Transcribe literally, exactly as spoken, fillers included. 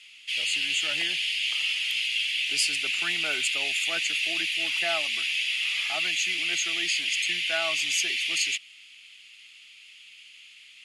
Y'all see this right here? This is the Primos, the old Fletcher forty-four caliber. I've been shooting this release since two thousand six. What's this?